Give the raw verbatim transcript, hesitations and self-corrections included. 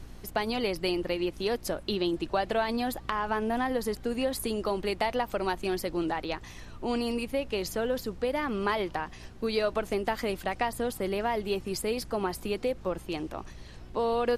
Españoles de entre dieciocho y veinticuatro años abandonan los estudios sin completar la formación secundaria, un índice que solo supera Malta, cuyo porcentaje de fracasos se eleva al dieciséis coma siete por ciento. Por